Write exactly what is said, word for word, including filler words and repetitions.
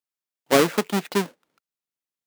Røgforgiftet